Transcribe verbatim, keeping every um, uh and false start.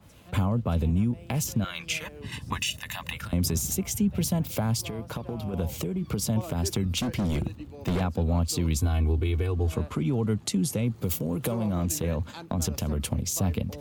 powered by the new S nine chip, which the company claims is sixty percent faster, coupled with a thirty percent faster G P U. The Apple Watch Series nine will be available for pre-order Tuesday before going on sale on September twenty-second.